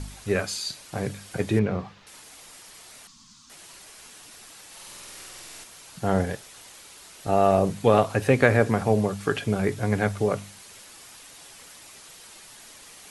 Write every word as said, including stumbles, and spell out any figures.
Yes, I I do know. All right. Uh, well, I think I have my homework for tonight. I'm gonna have to watch